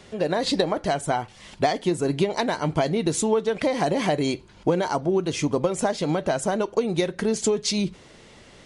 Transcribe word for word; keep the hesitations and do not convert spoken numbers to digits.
Gana shi da matasa da ake zargin ana amfani da su wajen kai hare-hare, wani abu da shugaban sashen matasa na kungiyar Kristoci